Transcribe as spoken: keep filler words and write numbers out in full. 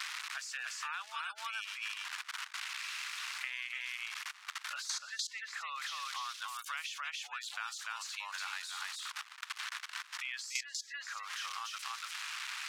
I said, I want to be a assistant coach on the Fresh Fresh Boys basketball team at high school. The assistant coach on the on the